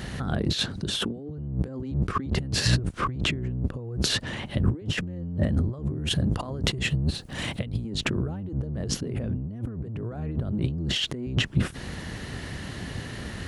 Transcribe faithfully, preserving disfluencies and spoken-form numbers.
Eyes, the swollen-bellied pretenses of preachers and poets, and rich men and lovers and politicians, and he has derided them as they have never been derided on the English stage before.